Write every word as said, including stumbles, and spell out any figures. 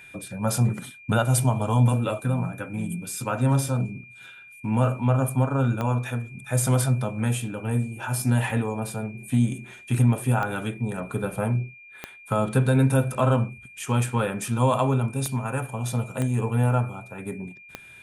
بس يعني مثلا بدات اسمع مروان بابلو او كده ما عجبنيش، بس بعديها مثلا مر- مرة في مرة اللي هو بتحب بتحس مثلا طب ماشي الأغنية دي حاسس إنها حلوة، مثلا في في كلمة فيها عجبتني أو كده فاهم. فبتبدأ إن أنت تقرب شوية شوية، مش اللي هو أول لما تسمع راب خلاص أنا أي أغنية راب هتعجبني.